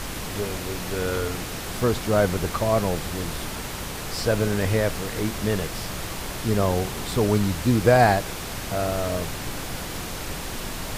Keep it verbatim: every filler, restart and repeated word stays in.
the, the, the first drive of the Cardinals was seven and a half or eight minutes. You know, so when you do that, uh,